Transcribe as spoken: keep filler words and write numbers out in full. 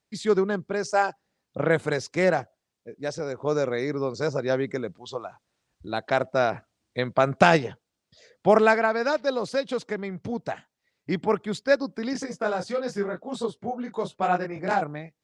de una empresa refresquera. Ya se dejó de reír don César, ya vi que le puso la, la carta en pantalla. Por la gravedad de los hechos que me imputa y porque usted utiliza instalaciones y recursos públicos para denigrarme,